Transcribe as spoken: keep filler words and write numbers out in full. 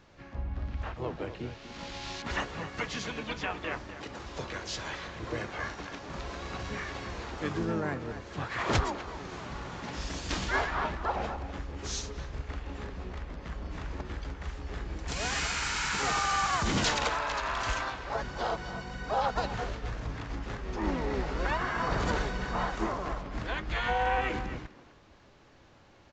Hello, Becky. Bitches in the woods out there. Get the fuck outside. Grandpa. Get to the right, fuck. What the fuck? Becky!